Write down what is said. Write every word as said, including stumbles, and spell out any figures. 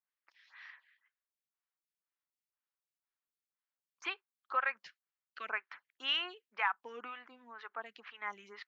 Sí, correcto, correcto. Y ya por último, José, para que finalices